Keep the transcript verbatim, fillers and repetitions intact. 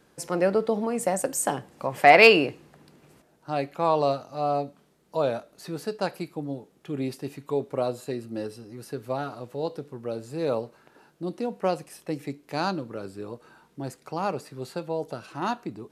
Respondeu o doutor Moisés Absan. Confere aí. Hi, Carla. Uh, olha, se você está aqui como turista e ficou o prazo de seis meses e você vai, volta para o Brasil, não tem um prazo que você tem que ficar no Brasil, mas claro, se você volta rápido,